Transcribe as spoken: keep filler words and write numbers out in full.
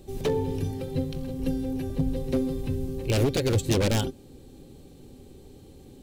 La ruta que los llevará